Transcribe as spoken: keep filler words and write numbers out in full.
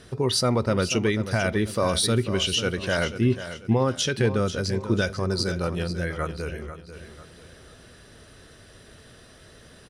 پرسم با توجه به این تعریف و آثاری که بهش اشاره کردی، ما چه تعداد از این کودکان زندانیان در ایران داریم؟